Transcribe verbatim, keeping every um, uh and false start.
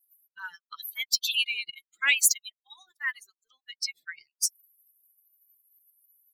uh, authenticated and priced, I mean, all of that is a little bit different.